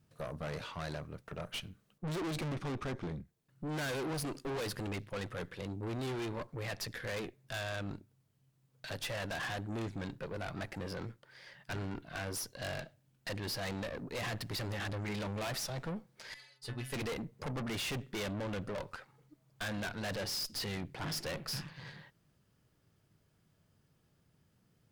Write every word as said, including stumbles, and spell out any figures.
got a very high level of production. Was it always going to be polypropylene? No, it wasn't always going to be polypropylene. We knew we we had to create um, a chair that had movement but without mechanism, and as uh, Ed was saying, it had to be something that had a really long life cycle. So we figured it probably should be a monoblock, and that led us to plastics.